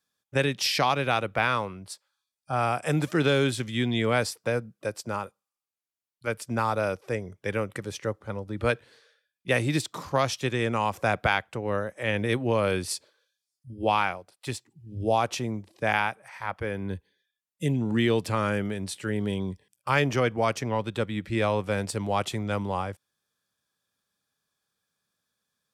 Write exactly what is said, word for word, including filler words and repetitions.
that it shot it out of bounds. Uh, and for those of you in the U S, that that's not that's not a thing. They don't give a stroke penalty. But yeah, he just crushed it in off that back door, and it was wild. Just watching that happen in real time and streaming. I enjoyed watching all the W P L events and watching them live.